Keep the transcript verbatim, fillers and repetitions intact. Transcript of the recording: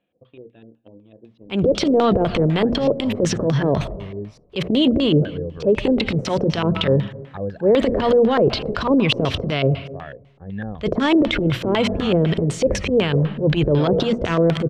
and get to know about their mental and physical health. If need be, take them to consult a doctor. Wear the color white to calm yourself today. The time between five p m and six p m will be the luckiest hour of the